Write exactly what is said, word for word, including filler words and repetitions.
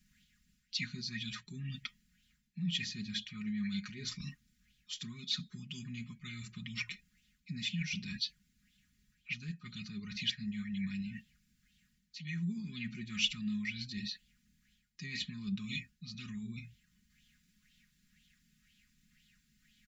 тихо зайдет в комнату, молча сядет в свое любимое кресло, устроится поудобнее, поправив подушки, и начнет ждать. Ждать, пока ты обратишь на нее внимание. Тебе и в голову не придет, что она уже здесь. Ты ведь молодой, здоровый.